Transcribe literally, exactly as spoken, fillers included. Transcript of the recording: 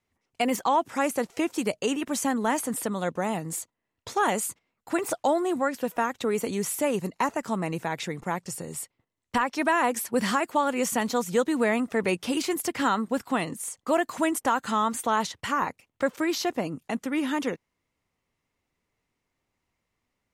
And is all priced at fifty to eighty percent less than similar brands. Plus, Quince only works with factories that use safe and ethical manufacturing practices. Pack your bags with high-quality essentials you'll be wearing for vacations to come with Quince. Go to quince.com slash pack for free shipping and three hundred